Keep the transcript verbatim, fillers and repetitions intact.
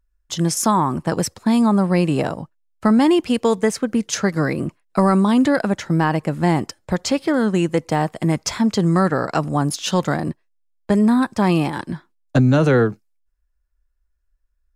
in a song that was playing on the radio. For many people, this would be triggering, a reminder of a traumatic event, particularly the death and attempted murder of one's children, but not Diane. Another